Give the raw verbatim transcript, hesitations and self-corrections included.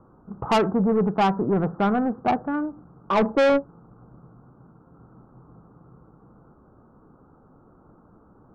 part to do with the fact that you have a son on the spectrum? I think